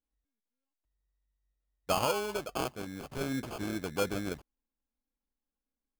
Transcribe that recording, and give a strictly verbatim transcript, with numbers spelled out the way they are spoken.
The whole of the